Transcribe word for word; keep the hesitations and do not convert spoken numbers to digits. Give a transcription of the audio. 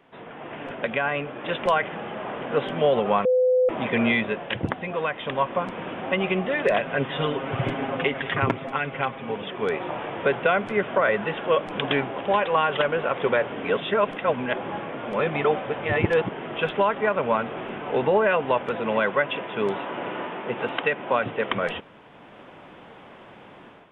Again, just like the smaller one, you can use it as a single action lock bar, and you can do that until it becomes uncomfortable to squeeze. But don't be afraid, this will, will do quite large diameters, up to about yourself, just like the other one. With all our loppers and all our ratchet tools, it's a step-by-step motion.